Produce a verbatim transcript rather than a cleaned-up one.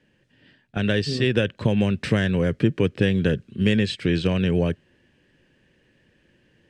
And I mm. see that common trend where people think that ministry is only what